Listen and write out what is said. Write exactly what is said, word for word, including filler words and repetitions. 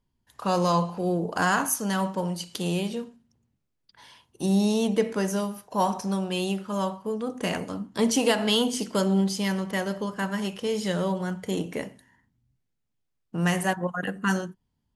Coloco o aço, né, o pão de queijo e depois eu corto no meio e coloco Nutella. Antigamente, quando não tinha Nutella, eu colocava requeijão, manteiga. Mas agora, com a Nu-